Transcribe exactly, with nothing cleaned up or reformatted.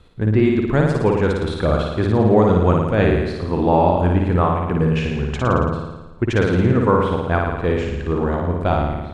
Indeed, the principle just discussed is no more than one phase of the law of economic diminishing returns, which has a universal application to the realm of values.